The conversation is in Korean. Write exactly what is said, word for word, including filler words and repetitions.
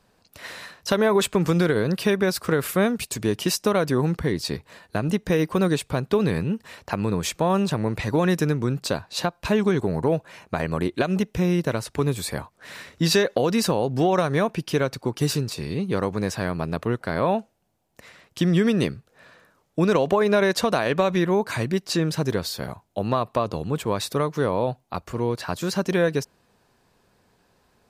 참여하고 싶은 분들은 케이비에스 쿨 에프엠, 비투비의 키스더라디오 홈페이지 람디페이 코너 게시판 또는 단문 오십 원, 장문 백 원이 드는 문자 샵 팔구일공으로 말머리 람디페이 달아서 보내주세요. 이제 어디서 무얼 하며 비키라 듣고 계신지 여러분의 사연 만나볼까요? 김유미님, 오늘 어버이날에 첫 알바비로 갈비찜 사드렸어요. 엄마 아빠 너무 좋아하시더라고요. 앞으로 자주 사드려야겠어요.